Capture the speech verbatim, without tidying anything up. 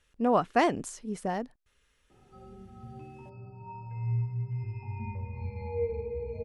"No offense," he said.